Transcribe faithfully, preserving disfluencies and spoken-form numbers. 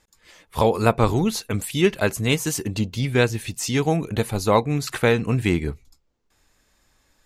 Frau Laperrouze empfiehlt als Nächstes die Diversifizierung der Versorgungsquellen und -wege.